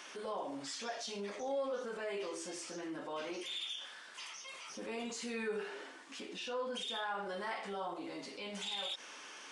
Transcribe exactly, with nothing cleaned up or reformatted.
long, stretching all of the vagal system in the body. So we're going to keep the shoulders down, the neck long. You're going to inhale